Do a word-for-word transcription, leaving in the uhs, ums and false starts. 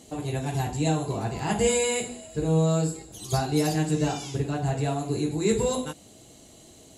menyediakan hadiah untuk adik-adik. Terus Mbak Liana juga memberikan hadiah untuk ibu-ibu.